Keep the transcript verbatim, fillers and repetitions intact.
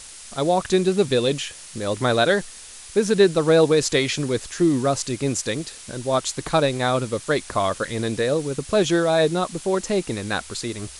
I walked into the village, mailed my letter, visited the railway station with true rustic instinct, and watched the cutting out of a freight car for Annandale with a pleasure I had not before taken in that proceeding.